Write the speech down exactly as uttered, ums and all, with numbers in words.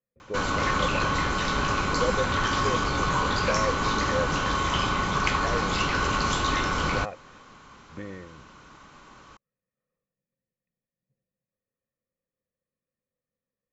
not being